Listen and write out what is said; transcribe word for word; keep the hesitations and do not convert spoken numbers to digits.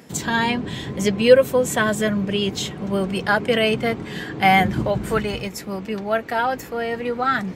time the beautiful southern bridge will be operated, and hopefully it will be work out for everyone.